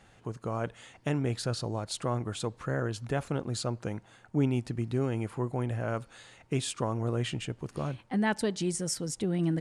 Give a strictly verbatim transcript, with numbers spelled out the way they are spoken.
with God and makes us a lot stronger. So prayer is definitely something we need to be doing if we're going to have a strong relationship with God. And that's what Jesus was doing in the